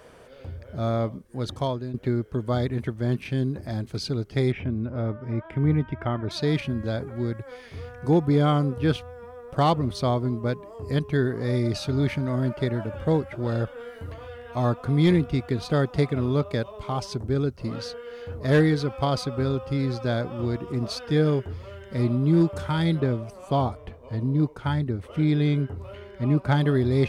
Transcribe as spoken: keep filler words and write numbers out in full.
uh, was called in to provide intervention and facilitation of a community conversation that would go beyond just problem solving, but enter a solution-oriented approach where our community can start taking a look at possibilities, areas of possibilities that would instill a new kind of thought, a new kind of feeling, a new kind of relationship